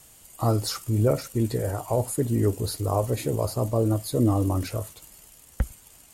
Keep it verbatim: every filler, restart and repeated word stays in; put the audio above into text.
Als Spieler spielte er auch für die jugoslawische Wasserballnationalmannschaft.